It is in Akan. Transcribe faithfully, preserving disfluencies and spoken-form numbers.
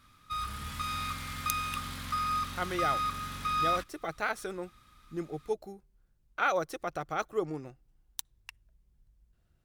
Ameyaw, nea ɔte pata ase no nim opoku a ɔte patapaa koro mu no.